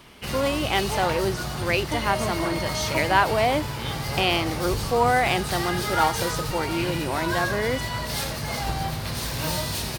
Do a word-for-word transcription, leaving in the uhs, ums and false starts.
And so it was great to have someone to share that with and root for, and someone who could also support you in your endeavors.